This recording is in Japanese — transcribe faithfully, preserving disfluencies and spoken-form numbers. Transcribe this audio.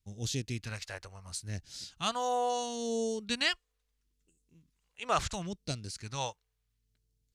教えていただきたいと思いますね。あのー、でね、今ふと思ったんですけど、